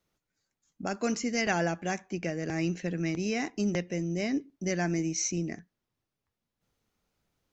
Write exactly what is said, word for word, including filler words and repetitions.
Va considerar la pràctica de la infermeria independent de la medicina.